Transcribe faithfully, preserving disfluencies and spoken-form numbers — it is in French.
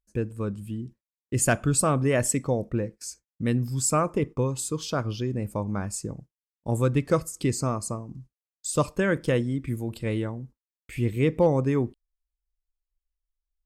aspects de votre vie et ça peut sembler assez complexe, mais ne vous sentez pas surchargé d'informations. On va décortiquer ça ensemble. Sortez un cahier puis vos crayons, puis répondez aux